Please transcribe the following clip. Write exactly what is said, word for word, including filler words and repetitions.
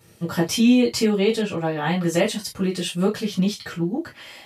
Demokratie theoretisch oder rein gesellschaftspolitisch wirklich nicht klug.